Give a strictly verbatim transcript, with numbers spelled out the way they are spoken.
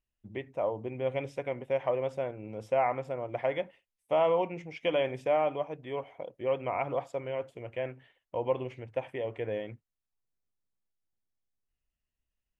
البيت او بين مكان السكن بتاعي حوالي مثلا ساعه مثلا ولا حاجه. فبقول مش مشكله يعني، ساعه الواحد يروح يقعد مع اهله احسن ما يقعد في مكان هو برضه مش مرتاح فيه او كده يعني.